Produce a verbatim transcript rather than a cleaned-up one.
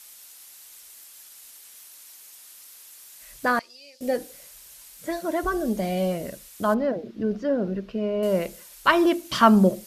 나, 근데 생각을 해봤는데 나는 요즘 이렇게 빨리 밥 먹고